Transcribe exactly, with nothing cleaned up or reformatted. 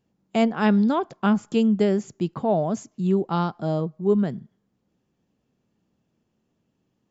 And I'm not asking this because you are a woman.